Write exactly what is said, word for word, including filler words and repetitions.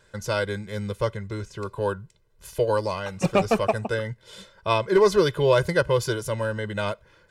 inside in, in the fucking booth to record four lines for this fucking thing. Um, it was really cool. I think I posted it somewhere, maybe not.